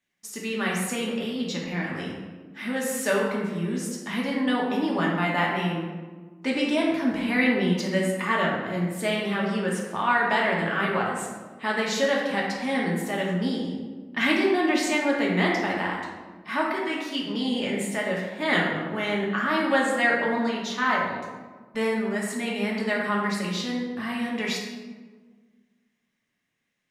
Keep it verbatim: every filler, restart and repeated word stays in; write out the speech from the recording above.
To be my same age, apparently. I was so confused, I didn't know anyone by that name. They began comparing me to this Adam and saying how he was far better than I was, how they should have kept him instead of me. I didn't understand what they meant by that. How could they keep me instead of him when I was their only child? Then, listening in to their conversation, I understood.